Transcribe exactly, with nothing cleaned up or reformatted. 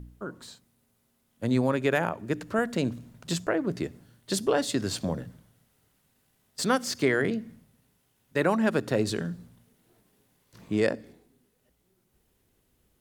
works. And you want to get out, get the prayer team. Just pray with you. Just bless you this morning. It's not scary. They don't have a taser yet.